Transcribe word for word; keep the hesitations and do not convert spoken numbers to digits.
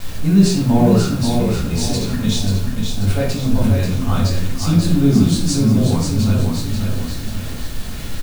In this immoral atmosphere, the assistant commissioners, reflecting upon their demise, seem to lose some more than